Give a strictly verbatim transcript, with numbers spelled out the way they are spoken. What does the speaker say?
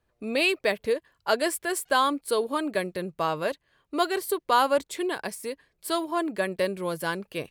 مئی پیٹھٕ اگستس تام ژۄوہن گنٹن پاور مگر سُہ پاور چھُنہٕ اسہِ ژۄوہن گنٹن روزان کینٛہہ۔